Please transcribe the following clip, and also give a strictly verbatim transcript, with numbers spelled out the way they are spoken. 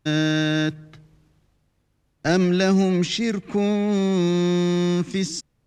أَمْ لَهُمْ شِرْكٌ فِي السَّمَاوَاتِ